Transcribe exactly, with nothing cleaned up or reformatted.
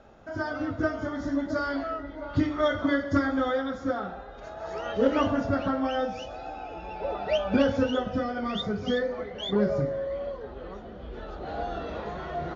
Time, thanks every single time. King Earthquake time now, you understand? With enough respect and manners. Blessed love to all the masters, say, blessed.